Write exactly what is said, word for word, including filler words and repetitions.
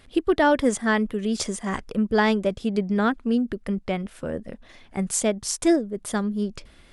He put out his hand to reach his hat, implying that he did not mean to contend further, and said, still with some heat,